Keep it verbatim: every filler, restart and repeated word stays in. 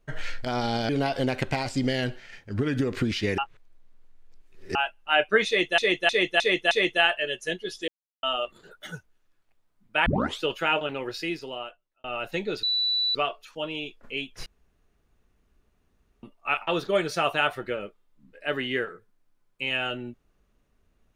uh, in that in that capacity, man. I really do appreciate it. I, I appreciate that, appreciate that, appreciate that, appreciate that, appreciate that, and it's interesting. Uh, back when we're still traveling overseas a lot. Uh, I think it was about twenty eighteen. I, I was going to South Africa every year, and